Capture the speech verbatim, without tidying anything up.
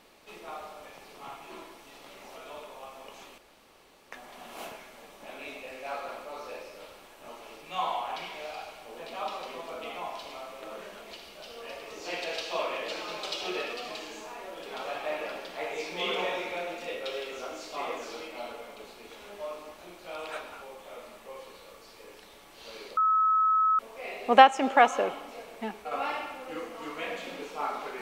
Well, that's impressive. Yeah.